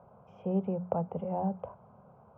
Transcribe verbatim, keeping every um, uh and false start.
серии подряд